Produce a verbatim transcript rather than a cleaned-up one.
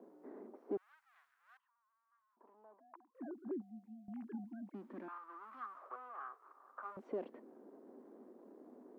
Концерт.